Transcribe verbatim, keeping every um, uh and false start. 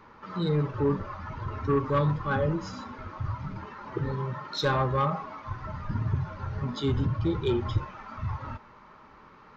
input program files Java J D K eight